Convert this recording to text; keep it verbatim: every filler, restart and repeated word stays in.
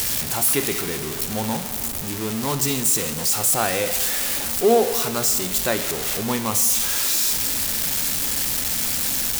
助けてくれるもの、自分の人生の支えを話していきたいと思います。